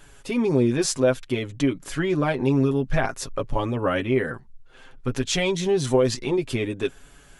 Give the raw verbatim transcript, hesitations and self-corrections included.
Seemingly this left gave Duke three lightning little pats upon the right ear, but the change in his voice indicated that